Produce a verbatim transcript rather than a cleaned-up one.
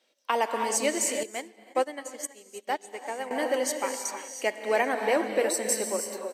A la comissió de seguiment poden assistir invitats de cada una de les parts, que actuaran amb veu però sense vot.